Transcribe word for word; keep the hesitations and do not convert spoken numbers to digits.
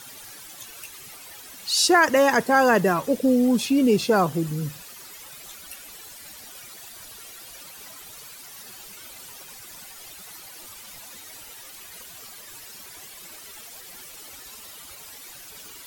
Sha ɗaya a tara da uku shi ne sha huɗu.